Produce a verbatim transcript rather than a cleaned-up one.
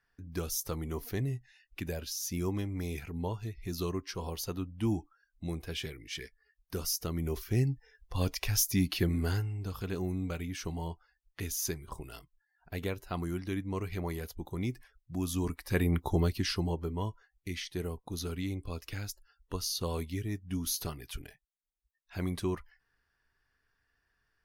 داستامینوفن که در سیوم مهر ماه هزار و چهارصد و دو منتشر میشه. داستامینوفن پادکستی که من داخل اون برای شما قصه میخونم. اگر تمایل دارید ما رو حمایت بکنید، بزرگترین کمک شما به ما اشتراک گذاری این پادکست با سایر دوستانتونه. همینطور